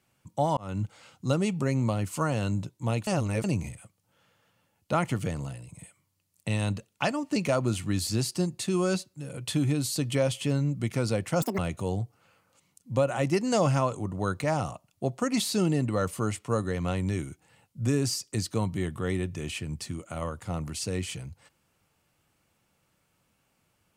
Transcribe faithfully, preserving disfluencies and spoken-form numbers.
on, let me bring my friend, Mike Van Lanningham, Doctor Van Lanningham. And I don't think I was resistant to us, uh, to his suggestion because I trusted Michael, but I didn't know how it would work out. Well, pretty soon into our first program, I knew this is going to be a great addition to our conversation.